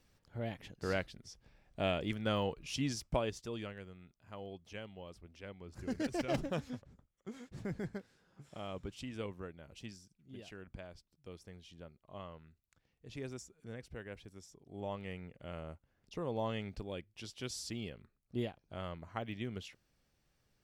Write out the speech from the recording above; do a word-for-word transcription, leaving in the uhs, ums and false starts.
Her actions. Her actions. Uh, even though she's probably still younger than how old Jem was when Jem was doing this stuff. uh, but she's over it now. She's matured yeah. past those things she's done. Um, and she has this, in the next paragraph, she has this longing, uh, sort of a longing to, like, just, just see him. Yeah. Um, how do you do, Mister